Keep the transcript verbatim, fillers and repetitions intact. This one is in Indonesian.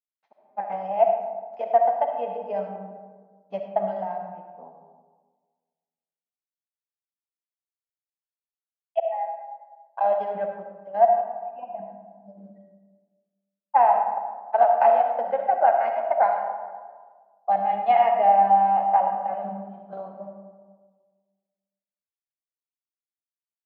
Capek, kita tetap jadi yang jadi tenggelam gitu. Iya, kalau dia udah pucet apalagi ada iya, kalau ayam seger kan warnanya cerah. Warnanya agak salem-salem gitu.